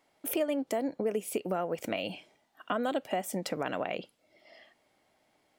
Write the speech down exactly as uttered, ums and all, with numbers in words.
feeling didn't really sit well with me. I'm not a person to run away.